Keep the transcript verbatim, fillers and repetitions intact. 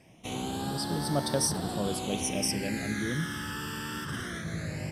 Das will ich jetzt mal testen, bevor wir jetzt gleich das erste Rennen angehen.